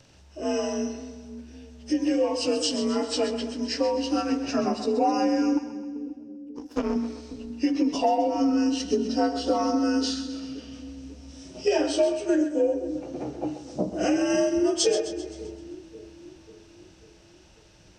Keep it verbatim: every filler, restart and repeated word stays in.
Um, you can do all sorts of maths like the control setting, turn off the volume. Um, you can call on this, you can text on this. Yeah, so it's pretty cool. And that's it.